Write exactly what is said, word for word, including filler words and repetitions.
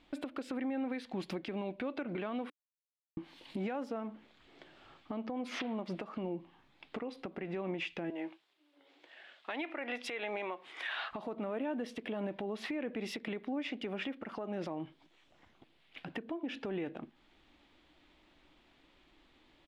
Выставка современного искусства, кивнул Петр, глянув. Я за. Антон шумно вздохнул. Просто предел мечтаний. Они пролетели мимо охотного ряда, стеклянной полусферы, пересекли площадь и вошли в прохладный зал. А ты помнишь то лето?